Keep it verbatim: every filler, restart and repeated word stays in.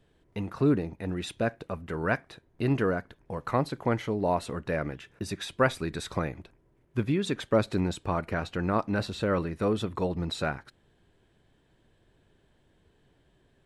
including in respect of direct, indirect, or consequential loss or damage, is expressly disclaimed. The views expressed in this podcast are not necessarily those of Goldman Sachs.